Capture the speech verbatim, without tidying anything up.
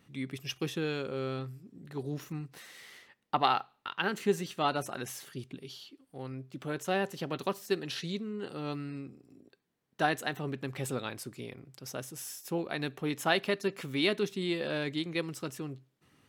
die üblichen Sprüche äh, gerufen. Aber an und für sich war das alles friedlich. Und die Polizei hat sich aber trotzdem entschieden, ähm, da jetzt einfach mit einem Kessel reinzugehen. Das heißt, es zog eine Polizeikette quer durch die äh, Gegendemonstration